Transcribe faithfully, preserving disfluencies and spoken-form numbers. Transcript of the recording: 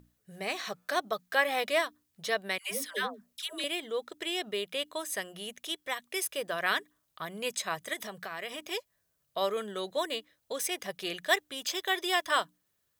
मैं हक्का बक्का रह गया जब मैंने सुना कि मेरे लोकप्रिय बेटे को संगीत की प्रैक्टिस के दौरान अन्य छात्र धमका रहे थे और उन लोगों ने उसे धकेल कर पीछे कर दिया था।